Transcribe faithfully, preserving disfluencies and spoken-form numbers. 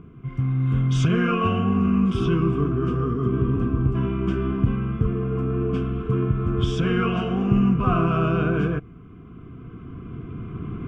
Sail on, silver girl, sail on by.